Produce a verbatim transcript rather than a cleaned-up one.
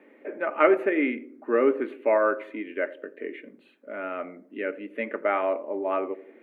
No, I would say growth has far exceeded expectations. Um, you know, if you think about a lot of the